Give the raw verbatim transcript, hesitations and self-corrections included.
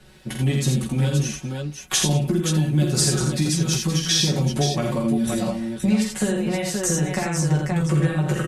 bonitos em documentos que estão permanentemente a ser repetidos, mas depois que chegam um pouco à economia real. Neste, neste caso do programa de